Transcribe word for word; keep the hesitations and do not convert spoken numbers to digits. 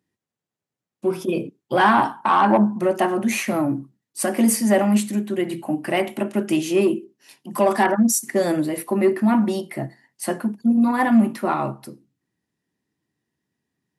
Porque lá a água brotava do chão. Só que eles fizeram uma estrutura de concreto para proteger e colocaram uns canos, aí ficou meio que uma bica. Só que o cano não era muito alto.